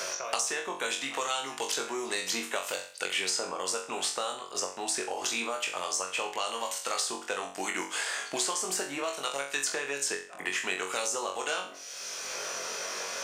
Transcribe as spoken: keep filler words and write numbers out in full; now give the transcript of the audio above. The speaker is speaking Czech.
Asi jako každý po ránu potřebuju nejdřív kafe, takže jsem rozepnul stan, zapnul si ohřívač a začal plánovat trasu, kterou půjdu. Musel jsem se dívat na praktické věci. Když mi docházela voda,